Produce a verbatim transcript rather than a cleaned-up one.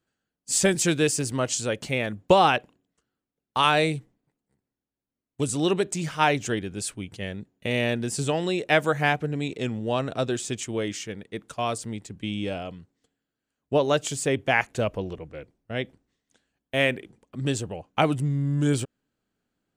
censor this as much as I can. But I was a little bit dehydrated this weekend, and this has only ever happened to me in one other situation. It caused me to be, um, well, let's just say backed up a little bit, right? And miserable. I was miserable.